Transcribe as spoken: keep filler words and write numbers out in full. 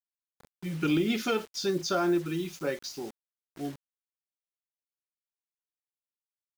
Überliefert sind seine Briefwechsel und